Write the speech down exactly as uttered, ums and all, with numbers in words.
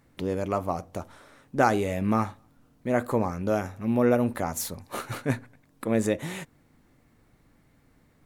devi averla fatta. Dai Emma, mi raccomando, eh, non mollare un cazzo. Come se...